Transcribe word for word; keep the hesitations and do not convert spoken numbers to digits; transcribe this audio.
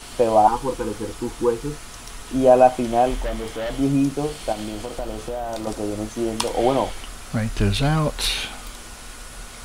te va a fortalecer tus huesos. Y a la final, cuando seas viejito, también fortalece a lo que viene siendo, o bueno. Write those out.